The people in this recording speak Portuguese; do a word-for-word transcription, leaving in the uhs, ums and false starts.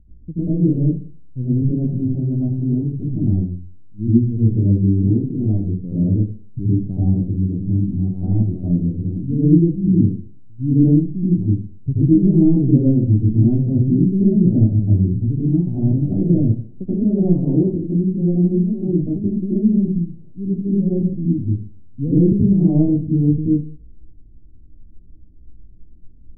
Você vai jogando, aí você vai começar a jogar com outros personagens. Nisso você vai ver o outro lado da história, que esse cara também tinha matado o pai do outro. E aí aquilo vira um ciclo. Porque tem lá você joga com o personagem e fala assim, eu entendo o que ela está fazendo, porque mataram o pai dela. Só que quando eu jogava com a outra, eles também fizeram a mesma coisa, só que eu entendo e eles fizeram um ciclo. E aí tem uma hora que você